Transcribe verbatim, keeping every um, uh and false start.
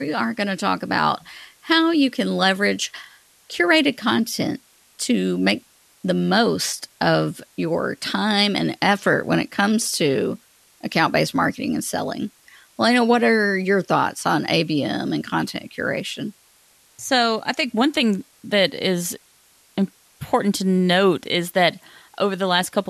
we are going to talk about how you can leverage curated content to make the most of your time and effort when it comes to account-based marketing and selling. Elena, what are your thoughts on A B M and content curation? So I think one thing that is important to note is that over the last couple